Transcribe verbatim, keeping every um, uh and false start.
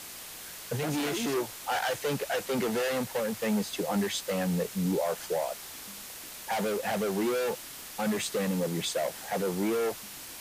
I think the issue, I, I think, I think a very important thing is to understand that you are flawed. Have a have a real understanding of yourself. Have a real